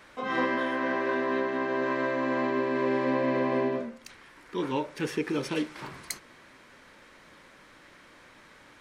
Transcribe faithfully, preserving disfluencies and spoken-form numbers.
どうぞお手製ください。